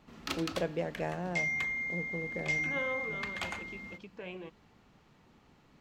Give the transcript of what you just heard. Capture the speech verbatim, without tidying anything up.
Fui pra B H, ou algum lugar. Não, não, aqui, aqui tem, né?